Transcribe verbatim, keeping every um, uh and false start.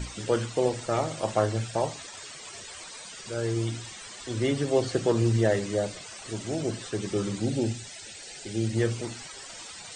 Você pode colocar a página falsa. Daí, em vez de você, quando enviar, enviar para o Google, para o servidor do Google, ele envia